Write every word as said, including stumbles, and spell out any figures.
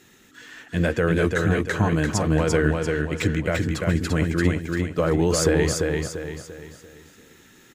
and that there are no current comments on whether it could be back in twenty twenty-three, though I will say